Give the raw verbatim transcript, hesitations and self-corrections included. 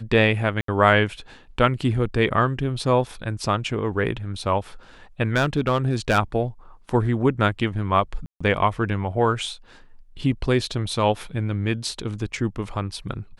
day having arrived, Don Quixote armed himself, and Sancho arrayed himself, and mounted on his Dapple, for he would not give him up. They offered him a horse. He placed himself in the midst of the troop of huntsmen.